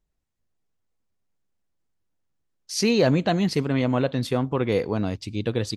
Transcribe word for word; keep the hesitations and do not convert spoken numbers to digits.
Sí, a mí también siempre me llamó la atención porque, bueno, de chiquito crecí